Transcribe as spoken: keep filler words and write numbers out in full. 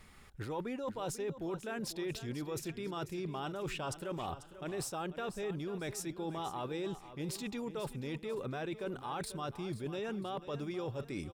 રોબિડો પાસે Portland state યુનિવર્સિટીમાંથી માનવશાસ્ત્રમાં અને Santa Fe, new મેક્સિકોમાં આવેલ ઇન્સ્ટિટ્યૂટ ઓફ નેટિવ અમેરિકન આર્ટ્સમાંથી વિનયનમાં પદવીઓ હતી.